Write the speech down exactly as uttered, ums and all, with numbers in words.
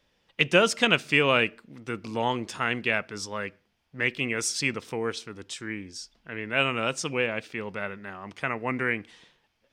It does kind of feel like the long time gap is like making us see the forest for the trees. I mean, I don't know. That's the way I feel about it now. I'm kind of wondering,